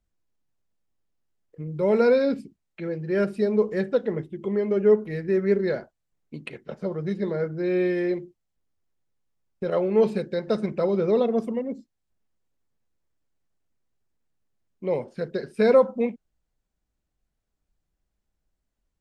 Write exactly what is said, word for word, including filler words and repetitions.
En dólares, que vendría siendo esta que me estoy comiendo yo, que es de birria y que está sabrosísima, es de, será unos setenta centavos de dólar más o menos. No, cero.